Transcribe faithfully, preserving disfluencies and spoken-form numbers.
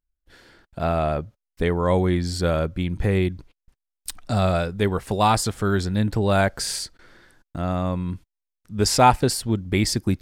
Uh, they were always uh, being paid. Uh, they were philosophers and intellects. Um, the sophists would basically